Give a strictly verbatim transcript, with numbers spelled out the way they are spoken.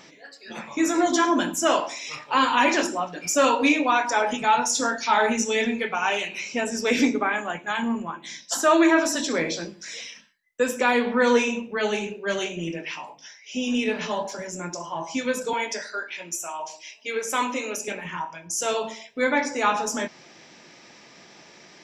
He's a real gentleman. So uh, I just loved him. So we walked out. He got us to our car. He's waving goodbye. And as he's waving goodbye, I'm like, nine one one. So we have a situation. This guy really, really, really needed help. He needed help for his mental health. He was going to hurt himself. He was something was going to happen. So we went back to the office. My